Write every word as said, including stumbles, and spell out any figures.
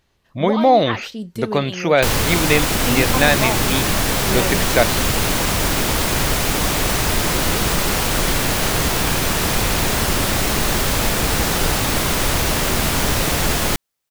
Mój mąż dokończyła z dziwnym, nieznanym mi dotychczas